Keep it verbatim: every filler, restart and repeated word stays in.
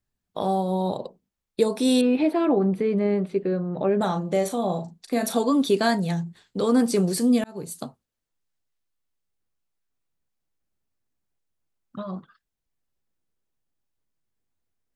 어, 여기 회사로 온 지는 지금 얼마 안 돼서 그냥 적응 기간이야. 너는 지금 무슨 일 하고 있어? 어,